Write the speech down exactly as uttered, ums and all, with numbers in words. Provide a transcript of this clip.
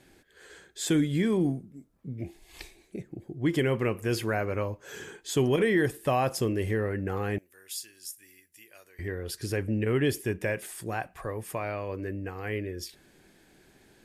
So you, we can open up this rabbit hole. So what are your thoughts on the Hero nine versus the, the other Heroes? Because I've noticed that that flat profile on the nine is